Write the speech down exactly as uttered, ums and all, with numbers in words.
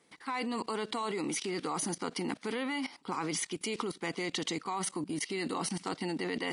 Haydnov oratorijum iz hiljadu osamsto prve, klavirski ciklus Petrića Čajkovskog iz hiljadu osamsto devedeset